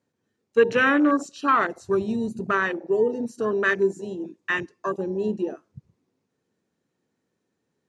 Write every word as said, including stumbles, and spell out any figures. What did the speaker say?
The journal's charts were used by Rolling Stone magazine and other media.